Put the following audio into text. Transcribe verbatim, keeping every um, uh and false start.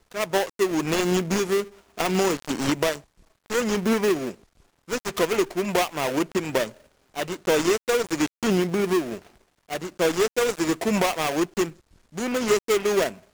Cabo to Nany Bivu, and more to buy. Nany Bivu. This is Cavilla Kumba, my wooden buy. I did tell you the Nany Bivu. I did tell you the Kumba, my wooden. Boomer Yeso Luan.